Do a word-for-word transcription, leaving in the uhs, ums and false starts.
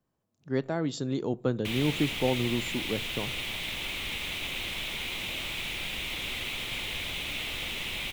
Greta recently opened a new Fishball Noodle Soup restaurant.